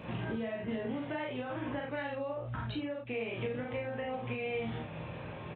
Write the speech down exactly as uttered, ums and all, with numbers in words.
Y a ver si les gusta. Y vamos a empezar con algo chido que yo creo que no tengo que